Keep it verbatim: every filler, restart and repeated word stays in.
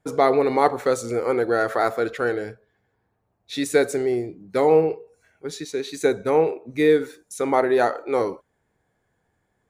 by one of my professors in undergrad for athletic training. She said to me, don't, what she said? She said, don't give somebody the, no,